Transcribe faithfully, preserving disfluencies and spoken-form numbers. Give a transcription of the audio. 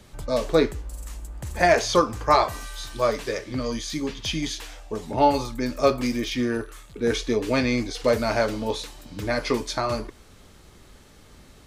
uh, play past certain problems like that. You know, you see with the Chiefs, where Mahomes has been ugly this year, but they're still winning despite not having the most natural talent